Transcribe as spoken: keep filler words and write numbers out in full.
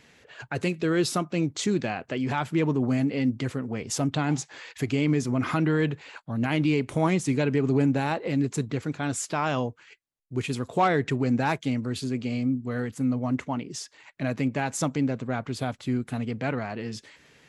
I think there is something to that, that you have to be able to win in different ways. Sometimes if a game is one hundred or ninety-eight points, you got to be able to win that. And it's a different kind of style, which is required to win that game versus a game where it's in the one twenties. And I think that's something that the Raptors have to kind of get better at, is